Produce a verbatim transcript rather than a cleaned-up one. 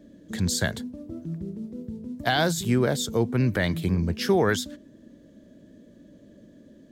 consent. As U S open banking matures,